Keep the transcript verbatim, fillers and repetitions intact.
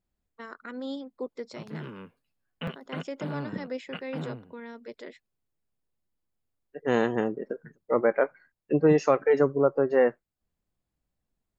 আ আমি করতে চাই না। আ তার চাইতে মনে হয় বেসরকারি জব করা বেটার। হ্যাঁ হ্যাঁ, যেটা বেটার। কিন্তু এই সরকারি জব গুলাতে যে